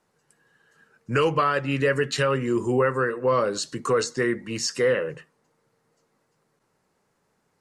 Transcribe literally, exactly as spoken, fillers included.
Nobody'd ever tell you whoever it was because they'd be scared.